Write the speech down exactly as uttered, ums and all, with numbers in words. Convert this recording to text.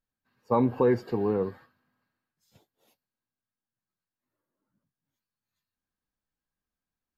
Some place to live.